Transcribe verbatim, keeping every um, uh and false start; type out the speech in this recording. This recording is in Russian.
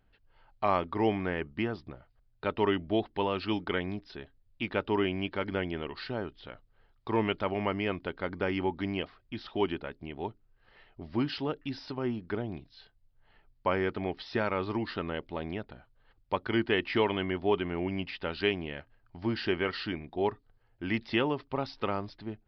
а огромная бездна, которой Бог положил границы и которые никогда не нарушаются, кроме того момента, когда его гнев исходит от него, вышла из своих границ. Поэтому вся разрушенная планета, покрытая черными водами уничтожения выше вершин гор, летела в пространстве